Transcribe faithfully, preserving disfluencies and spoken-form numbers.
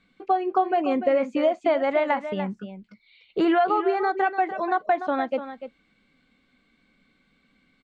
tipo de inconveniente, decide ceder el asiento. Y luego viene otra per una persona que